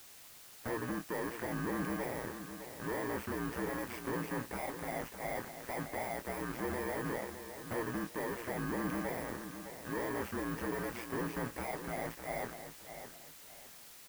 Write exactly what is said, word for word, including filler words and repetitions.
You're listening to an exclusive podcast of The Bob and Jimmy Radio. Producers from Moon You're listening to an exclusive podcast of